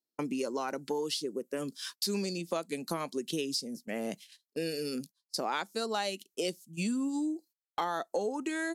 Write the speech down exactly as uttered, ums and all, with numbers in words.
gonna be a lot of bullshit with them. Too many fucking complications, man. Mm-mm. So I feel like if you are older